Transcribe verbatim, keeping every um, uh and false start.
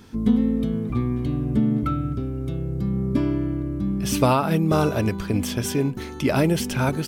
Es war einmal eine Prinzessin, die eines Tages